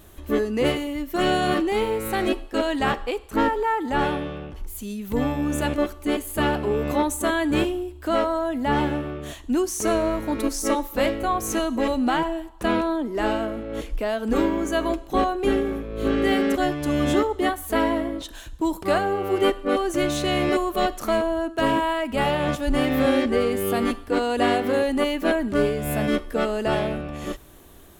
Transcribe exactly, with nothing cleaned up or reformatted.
Venez, venez, Saint-Nicolas et tralala, si vous apportez ça au grand Saint-Nicolas, nous serons tous en fête en ce beau matin-là, car nous avons promis d'être toujours bien sages pour que vous déposiez chez nous votre bagage. Venez, venez, Saint-Nicolas, venez, venez, Saint-Nicolas.